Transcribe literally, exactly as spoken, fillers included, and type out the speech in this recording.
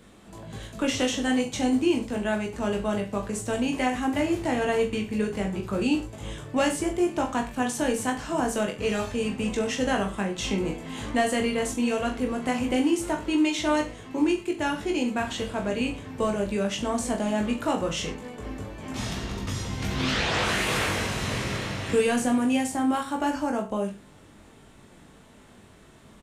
کشته شدن چندین تندرو طالبان پاکستانی در حمله طیاره بی پیلوت امریکایی وضعیت طاقت فرسای صدها هزار عراقی بیجا شده را خواهید شنید. نظری رسمی ایالات متحده نیز تقدیم می شود. امید که تا آخر این بخش خبری با رادیو آشنا صدای امریکا باشید. رویا زمانی هستم و خبرها را با